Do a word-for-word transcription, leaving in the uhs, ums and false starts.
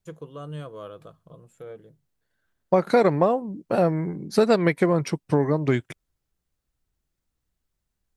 kullanıyor bu arada. Onu söyleyeyim. Bakarım ama ben, zaten Mac'e ben çok program da